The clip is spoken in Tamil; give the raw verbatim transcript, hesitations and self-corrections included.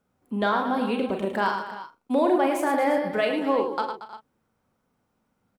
நார்மா ஈடுபட்டிருக்கா. மூணு வயசான பிரைன் ஹோ